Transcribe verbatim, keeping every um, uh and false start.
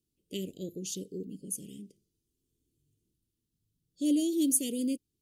در آغوش او می‌گذارند. حالا همسران